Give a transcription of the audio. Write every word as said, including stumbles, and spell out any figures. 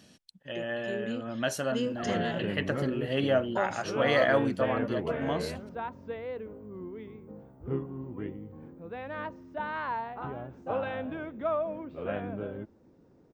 آآ مثلًا الحتت اللي هي العشوائية أوي طبعًا دي أكيد مصر.